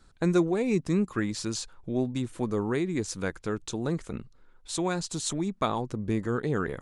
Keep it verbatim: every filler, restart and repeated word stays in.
and the way it increases will be for the radius vector to lengthen, so as to sweep out a bigger area.